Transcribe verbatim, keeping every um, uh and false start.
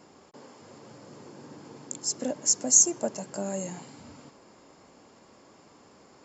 спаси потакая